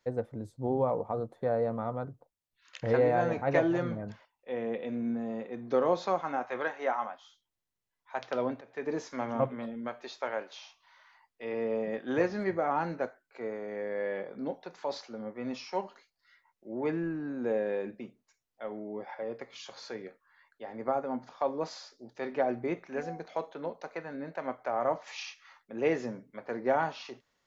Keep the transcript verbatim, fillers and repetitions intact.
اجازه في الاسبوع وحاطط فيها ايام عمل، فهي خلينا يعني حاجه مهمه نتكلم يعني. آه، ان الدراسة هنعتبرها هي عمل، حتى لو انت بتدرس ما, ما, بالظبط. ما بتشتغلش. آه، لازم يبقى عندك آه، نقطة فصل ما بين الشغل والبيت أو حياتك الشخصية. يعني بعد ما بتخلص وبترجع البيت لازم بتحط نقطة كده إن أنت ما بتعرفش، لازم ما ترجعش